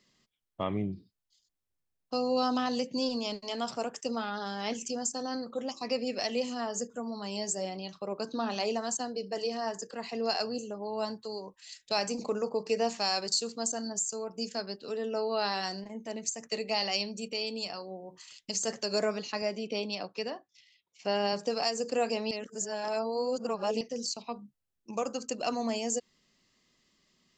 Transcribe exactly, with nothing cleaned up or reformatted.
مع مين؟ هو مع الاتنين، يعني أنا خرجت مع عيلتي مثلا، كل حاجة بيبقى ليها ذكرى مميزة. يعني الخروجات مع العيلة مثلا بيبقى ليها ذكرى حلوة قوي، اللي هو انتوا انتوا قاعدين كلكم كده، فبتشوف مثلا الصور دي فبتقول اللي هو ان انت نفسك ترجع الأيام دي تاني، أو نفسك تجرب الحاجة دي تاني أو كده. فبتبقى ذكرى جميلة. وذكريات الصحاب برضو بتبقى مميزة.